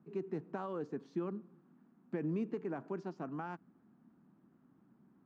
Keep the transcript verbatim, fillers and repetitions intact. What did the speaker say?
que este estado de excepción permite que las Fuerzas Armadas